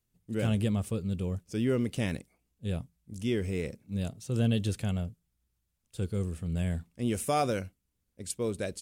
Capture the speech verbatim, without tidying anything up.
right. kind of get my foot in the door. So you're a mechanic. Yeah. Gearhead. Yeah. So then it just kind of took over from there. And your father exposed that